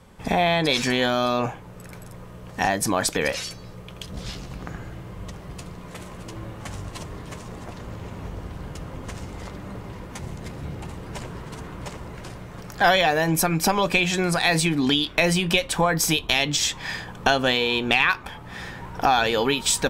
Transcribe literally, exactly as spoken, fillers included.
And Adriel adds more spirit. Oh yeah, then some some locations as you le as you get towards the edge of a map, uh, you'll reach the